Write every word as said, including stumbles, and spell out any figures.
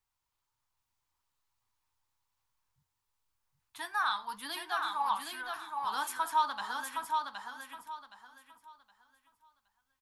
真的，我觉得遇到这种老师，我都悄悄的把他的悄悄的把他的悄悄的把他的悄悄的把他的。